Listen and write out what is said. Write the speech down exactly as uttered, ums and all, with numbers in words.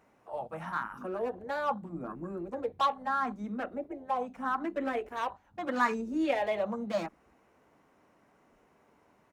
ออกไปหาเขาแล้วแบบน่าเบื่อมึงไม่ต้องไปปั้นหน้ายิ้มแบบไม่เป็นไรครับไม่เป็นไรครับไม่เป็นไรเฮียอะไรล่ะมึงแดก